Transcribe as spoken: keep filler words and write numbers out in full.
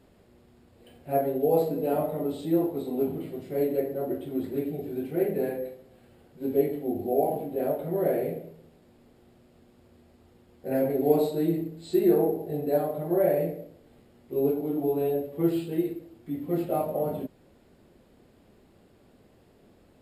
Having lost the downcomer seal because the liquid from trade deck number two is leaking through the trade deck, the vapor will go off to downcomer A. And having lost the seal in downcomer A, the liquid will then push the, be pushed up onto